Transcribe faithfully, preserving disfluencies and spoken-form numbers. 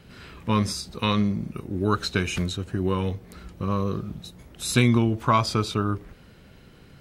on, on workstations, if you will, uh, single processor